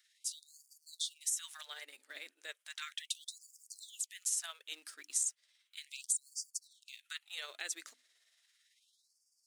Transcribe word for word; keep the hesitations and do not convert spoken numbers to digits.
a silver lining, right? That the doctor told you there's been some increase in vaccinations. But, you know, as we